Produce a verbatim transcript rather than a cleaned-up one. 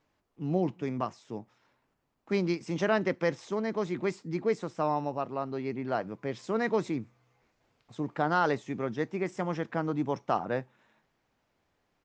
molto in basso. Quindi, sinceramente, persone così, quest- di questo stavamo parlando ieri in live, persone così sul canale e sui progetti che stiamo cercando di portare,